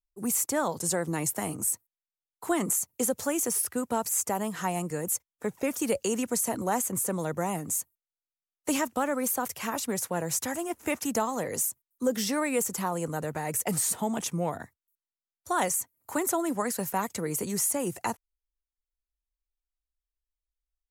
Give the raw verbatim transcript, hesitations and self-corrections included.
we still deserve nice things. Quince is a place to scoop up stunning high-end goods for fifty to eighty percent less than similar brands. They have buttery soft cashmere sweaters starting at fifty dollars, luxurious Italian leather bags, and so much more. Plus, Quince only works with factories that use safe, ethical